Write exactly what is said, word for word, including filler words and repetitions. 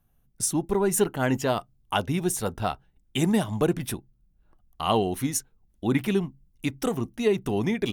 Supervisor കാണിച്ച അതീവ ശ്രദ്ധ എന്നെ അമ്പരപ്പിച്ചു. ആ ഓഫീസ് ഒരിക്കലും ഇത്ര വൃത്തിയായി തോന്നിയിട്ടില്ല!